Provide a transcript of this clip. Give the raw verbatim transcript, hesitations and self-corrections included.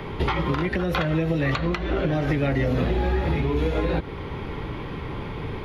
ये colours available है मारुति गाड़ियों में।